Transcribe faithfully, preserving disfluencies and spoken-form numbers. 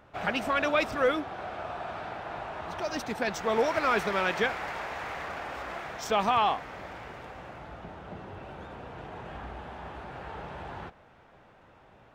Can he find a way through? He's got this defence well organised, the manager. Sahar.